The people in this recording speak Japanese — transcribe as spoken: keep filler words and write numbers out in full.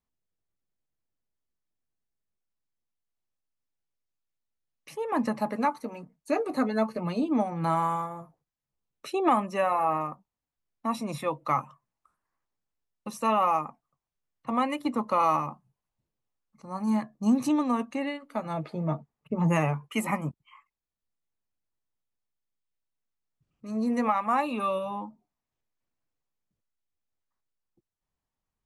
ピーマンじゃ食べなくてもいい、全部食べなくてもいいもんな。ピーマンじゃあ、なしにしようか。そしたら、玉ねぎとか、あと何や、人参も乗っけれるかな、ピーマン。ピーマンだよ、ピザに。人参でも甘いよ。